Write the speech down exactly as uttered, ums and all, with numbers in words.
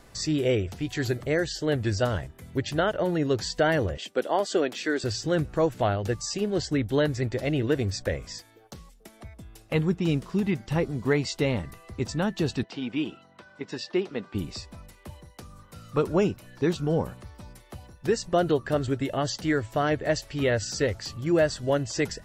C A features an Air Slim design, which not only looks stylish but also ensures a slim profile that seamlessly blends into any living space. And with the included Titan Gray stand, it's not just a T V, it's a statement piece. But wait, there's more. This bundle comes with the austere five S P S six U S sixteen